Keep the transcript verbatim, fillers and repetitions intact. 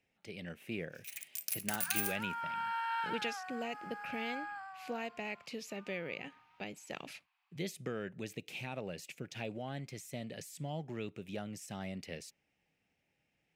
to interfere, to not do anything. We just let the crane fly back to Siberia by itself. This bird was the catalyst for Taiwan to send a small group of young scientists